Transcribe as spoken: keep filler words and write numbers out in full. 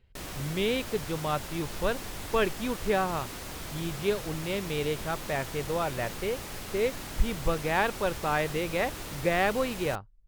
में इक जमाती उप्पर भड़की उट्ठेआ हा की जे उ'न्नै मेरे शा पैसे दोहार लैते ते फ्ही बगैर परताए दे गै गायब होई गेआ।